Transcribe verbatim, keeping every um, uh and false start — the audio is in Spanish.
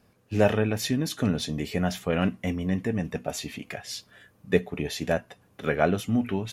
Las relaciones con los indígenas fueron eminentemente pacíficas, de curiosidad, regalos mutuos